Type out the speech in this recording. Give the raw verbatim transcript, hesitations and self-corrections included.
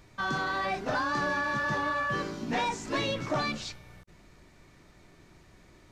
I love Nestle Crunch.